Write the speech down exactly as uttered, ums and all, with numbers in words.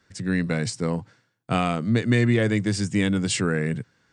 to Green Bay still. Uh, m- maybe I think this is the end of the charade.